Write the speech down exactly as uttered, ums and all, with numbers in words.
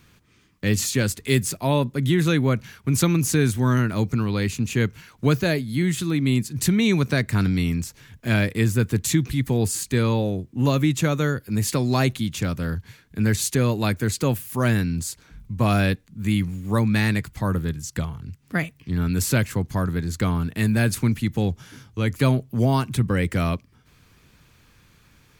It's just, it's all, like usually what, when someone says we're in an open relationship, what that usually means, to me, what that kind of means uh, is that the two people still love each other and they still like each other and they're still, like, they're still friends, but the romantic part of it is gone. Right. You know, and the sexual part of it is gone. And that's when people, like, don't want to break up.